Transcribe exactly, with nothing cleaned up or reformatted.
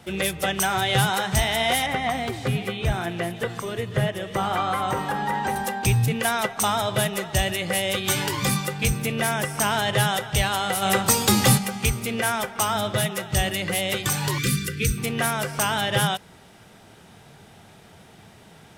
तूने बनाया है श्री आनंदपुर दरबार, कितना पावन दर है ये, कितना सारा प्यार, कितना पावन दर है, कितना सारा